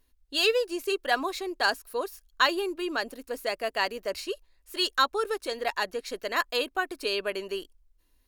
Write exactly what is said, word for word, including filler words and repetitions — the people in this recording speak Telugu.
AVGC promotion task force I and B మంత్రిత్వ శాఖ కార్యదర్శి శ్రీ అపూర్వ చంద్ర అధ్యక్షతన ఏర్పాటు చేయబడింది.